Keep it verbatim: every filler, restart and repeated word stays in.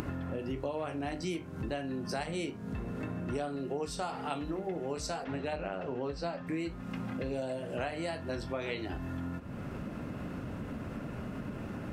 di bawah Najib dan Zahid yang rosak U M N O, rosak negara, rosak duit uh, rakyat dan sebagainya.